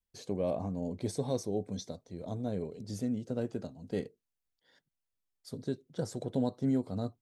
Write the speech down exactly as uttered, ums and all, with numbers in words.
人が、あの、ゲストハウスをオープンしたっていう案内を事前にいただいてたので、そ、で、じゃあそこ泊まってみようかなっ